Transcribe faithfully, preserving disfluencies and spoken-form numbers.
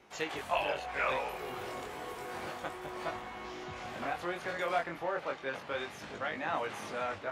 Take it. Oh, no. And that's where it's going to go back and forth like this, but it's right now it's uh,